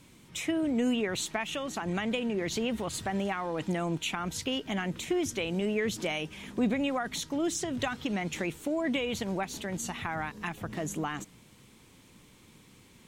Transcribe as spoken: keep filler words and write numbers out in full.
Two New Year's specials. On Monday, New Year's Eve, we'll spend the hour with Noam Chomsky. And on Tuesday, New Year's Day, we bring you our exclusive documentary, Four Days in Western Sahara, Africa's Last.